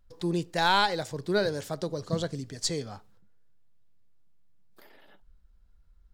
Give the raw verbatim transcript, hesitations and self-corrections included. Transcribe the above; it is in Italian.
l'opportunità e la fortuna di aver fatto qualcosa che gli piaceva.